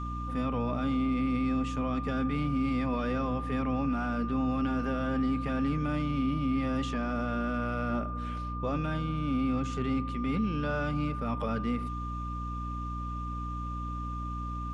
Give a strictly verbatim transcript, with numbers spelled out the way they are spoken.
أن يشرك به ويغفر ما دون ذلك لمن يشاء ومن يشرك بالله فقد افترى